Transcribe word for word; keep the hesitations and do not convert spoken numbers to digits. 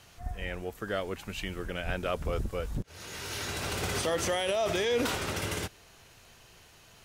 and we'll figure out which machines we're gonna end up with. But start trying up, dude.